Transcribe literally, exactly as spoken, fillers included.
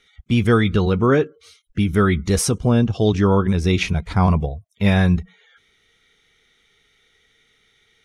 be very deliberate, be very disciplined, hold your organization accountable. And